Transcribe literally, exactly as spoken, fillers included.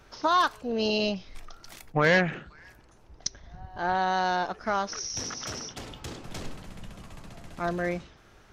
Fuck me. Where? Uh, across Armory.